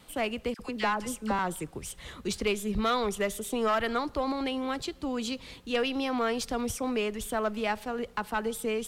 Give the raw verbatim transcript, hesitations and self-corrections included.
consegue ter cuidados básicos. Os três irmãos dessa senhora não tomam nenhuma atitude e eu e minha mãe estamos com medo se ela vier a falecer